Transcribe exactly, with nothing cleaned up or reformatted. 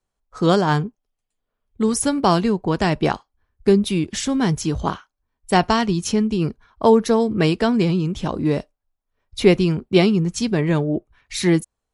荷兰，卢森堡六国代表根据舒曼计划，在巴黎签订欧洲煤钢联营条约，确定联营的基本任务是